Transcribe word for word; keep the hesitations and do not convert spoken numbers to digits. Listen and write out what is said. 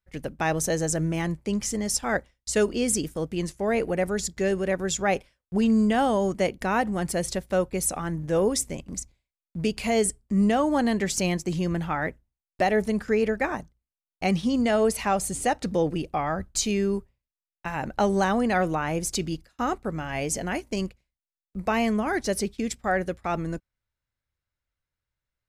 The Bible says, as a man thinks in his heart, so is he. Philippians four eight, whatever's good, whatever's right. We know that God wants us to focus on those things because no one understands the human heart better than Creator God. And he knows how susceptible we are to um, allowing our lives to be compromised. And I think by and large, that's a huge part of the problem in the